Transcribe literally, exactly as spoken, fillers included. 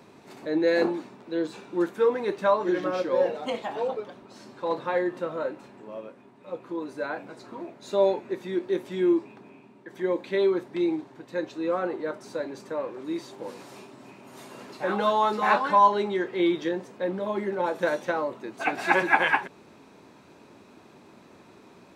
And then there's we're filming a television show yeah. called Hired to Hunt. Love it. How cool is that? That's cool. So if you if you if you're okay with being potentially on it, you have to sign this talent release form. Talent? And no, I'm talent? not calling your agent. And no, you're not that talented. So it's just a,